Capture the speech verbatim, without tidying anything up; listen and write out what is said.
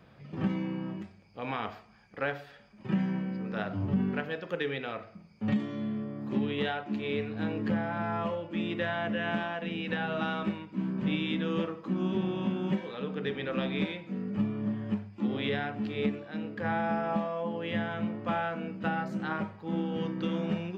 Oh maaf, ref. Sebentar. Refnya itu ke D minor. Ku yakin engkau bidadari dalam tidurku. Lalu ke D minor lagi. Ku yakin engkau yang pantas aku tunggu.